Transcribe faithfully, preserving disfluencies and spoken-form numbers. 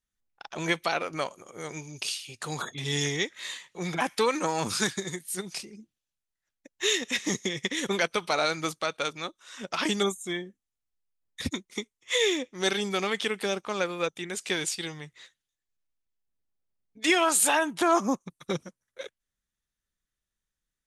Un guepardo, no, no, un qué, ¿cómo qué? Un gato, no. Es un qué. Un gato parado en dos patas, ¿no? Ay, no sé. Me rindo, no me quiero quedar con la duda, tienes que decirme. ¡Dios santo!